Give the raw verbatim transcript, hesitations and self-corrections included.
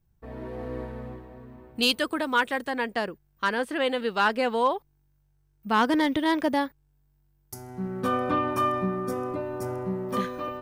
నీతో కూడా మాట్లాడతానంటారు. అనవసరమైనవి వాగావో. బాగానంటున్నాను కదా.